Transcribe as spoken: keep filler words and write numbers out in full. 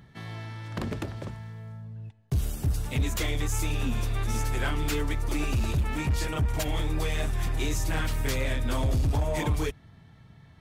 In this game it seems that I'm lyrically reaching a point where it's not fair no more. Hit 'em with